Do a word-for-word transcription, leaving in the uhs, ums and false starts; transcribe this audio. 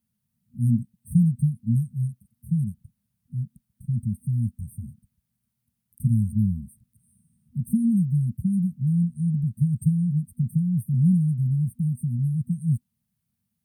and Connecticut Network credit up twenty-five percent. Today's news. The chairman of the private loan aggregate cartel, which controls the money of the United States of America, is